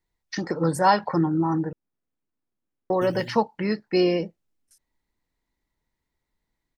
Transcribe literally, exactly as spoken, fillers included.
Çünkü özel konumlandırılıyor. Hı Orada hı. çok büyük bir